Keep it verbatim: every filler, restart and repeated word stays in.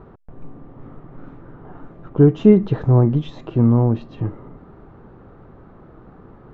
включи технологические новости